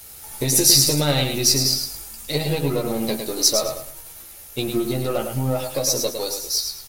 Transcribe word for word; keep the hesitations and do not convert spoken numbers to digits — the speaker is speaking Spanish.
Este sistema de índices es regularmente actualizado, incluyendo las nuevas casas de apuestas.